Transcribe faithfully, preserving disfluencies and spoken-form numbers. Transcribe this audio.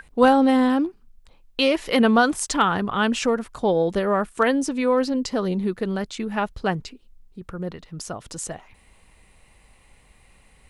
Well, ma'am, if in a month's time I'm short of coal, there are friends of yours in Tilling who can let you have plenty, he permitted himself to say.